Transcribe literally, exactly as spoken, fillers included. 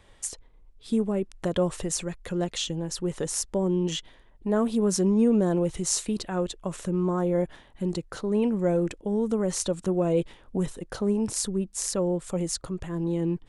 He wiped that off his recollection as with a sponge. Now he was a new man with his feet out of the mire and a clean road all the rest of the way, with a clean sweet soul for his companion.